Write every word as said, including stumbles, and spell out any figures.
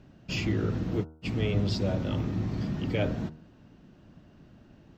shear, which means that um, you got